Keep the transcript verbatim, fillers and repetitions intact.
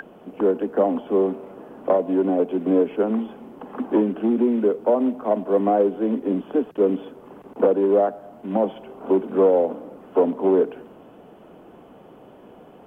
Security Council of the United Nations, including the uncompromising insistence that Iraq must withdraw from Kuwait.